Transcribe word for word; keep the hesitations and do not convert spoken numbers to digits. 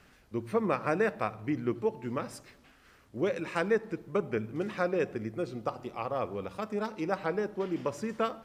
دونك فما علاقه بين لو بور دو ماسك والحالات تتبدل من حالات اللي تنجم تعطي اعراض ولا خطره الى حالات تولي بسيطه